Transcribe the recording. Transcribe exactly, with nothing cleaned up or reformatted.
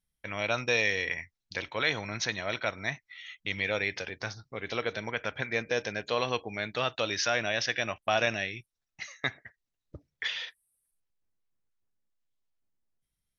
que no eran de, del colegio, uno enseñaba el carnet y mira ahorita, ahorita, ahorita lo que tenemos que estar pendiente de tener todos los documentos actualizados y no vaya a ser que nos paren ahí.